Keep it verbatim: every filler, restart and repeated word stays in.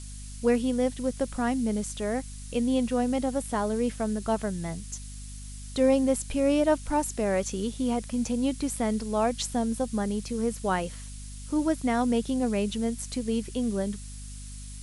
where he lived with the Prime Minister, in the enjoyment of a salary from the government. During this period of prosperity, he had continued to send large sums of money to his wife, who was now making arrangements to leave England.